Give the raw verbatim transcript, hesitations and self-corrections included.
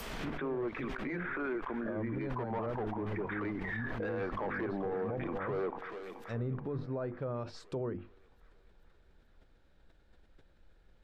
Tudo aquilo que disse, como lhe disse, como com o que eu fui, uh, confirmo aquilo que foi. And it was like a story.